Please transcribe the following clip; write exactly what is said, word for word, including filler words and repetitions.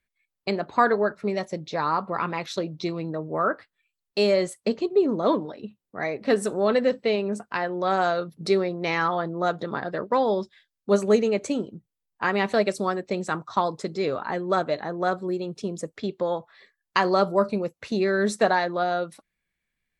And the part of work for me that's a job where I'm actually doing the work is it can be lonely, right? Because one of the things I love doing now and loved in my other roles was leading a team. I mean, I feel like it's one of the things I'm called to do. I love it. I love leading teams of people. I love working with peers that I love.